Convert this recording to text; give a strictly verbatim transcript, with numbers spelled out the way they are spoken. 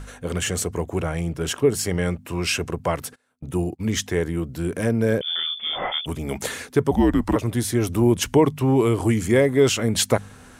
A Renascença procura ainda esclarecimentos por parte do Ministério de Ana Godinho. Tempo agora para as notícias do desporto. Rui Viegas em destaque.